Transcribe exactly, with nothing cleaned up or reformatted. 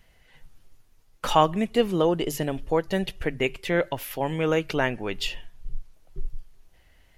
Cognitive load is an important predictor of formulaic language.